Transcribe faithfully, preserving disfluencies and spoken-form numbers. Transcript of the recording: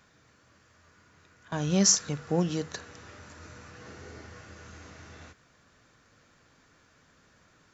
А если будет